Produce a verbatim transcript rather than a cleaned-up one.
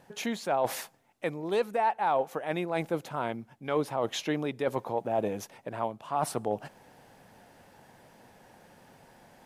true self and live that out for any length of time knows how extremely difficult that is and how impossible